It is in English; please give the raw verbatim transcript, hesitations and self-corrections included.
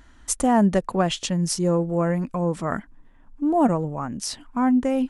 Stand the questions you're worrying over. Moral ones, aren't they?